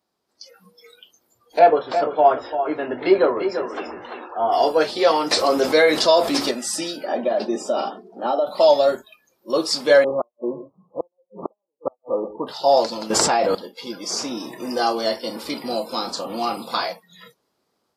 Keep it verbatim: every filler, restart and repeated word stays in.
able to support even the bigger root systems. Uh, over here on on the very top, you can see I got this uh, another color. Looks very put holes on the side of the P V C. In that way, I can fit more plants on one pipe.